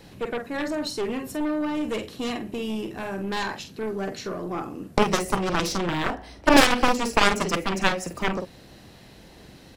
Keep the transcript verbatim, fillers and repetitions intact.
It prepares our students in a way that can't be uh, matched through lecture alone. In the simulation lab, the molecules respond to different types of complications.